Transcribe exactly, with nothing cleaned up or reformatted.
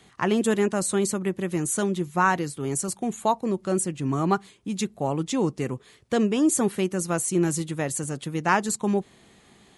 além de orientações sobre prevenção de várias doenças com foco no câncer de mama e de colo de útero. Também são feitas vacinas e diversas atividades como